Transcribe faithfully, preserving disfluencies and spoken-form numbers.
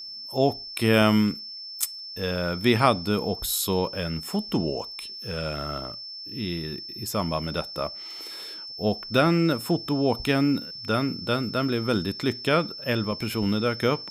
Och eh, eh, vi hade också en fotowalk eh, i, i samband med detta. Och den fotowalken, den, den, den blev väldigt lyckad. elva personer dök upp